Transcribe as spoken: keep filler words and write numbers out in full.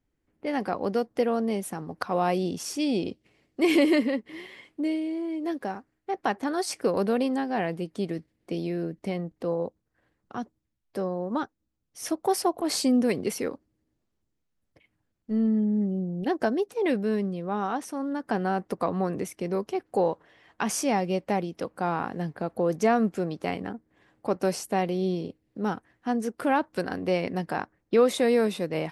で、なんか踊ってるお姉さんも可愛いし、ね。で、なんか、やっぱ楽しく踊りながらできるっていう点と、あと、まあ、そこそこしんどいんですよ。うーん、なんか見てる分には、あ、そんなかなとか思うんですけど、結構足上げたりとか、なんかこうジャンプみたいなことしたり、まあ、ハンズクラップなんで、なんか要所要所で